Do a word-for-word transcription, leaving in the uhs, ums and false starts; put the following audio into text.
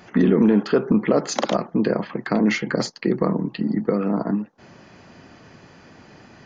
Im Spiel um den dritten Platz traten der afrikanische Gastgeber und die Iberer an.